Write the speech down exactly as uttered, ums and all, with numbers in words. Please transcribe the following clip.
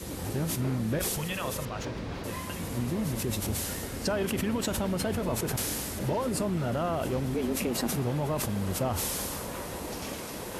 맞아요? 음, 네. 본인의 어떤 맛을 느껴지고. 자, 이렇게 빌보드 차트 한번 살펴봤고요. 먼 섬나라 영국의 유케이 차트로 넘어가 봅니다.